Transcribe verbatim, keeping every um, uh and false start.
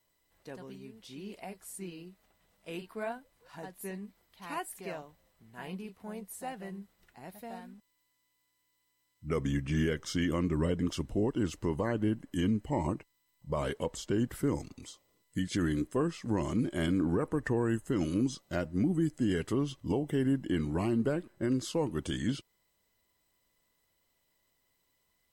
W G X Z, Acra, Hudson, Catskill, ninety point seven F M. W G X C underwriting support is provided in part by Upstate Films, featuring first-run and repertory films at movie theaters located in Rhinebeck and Saugerties.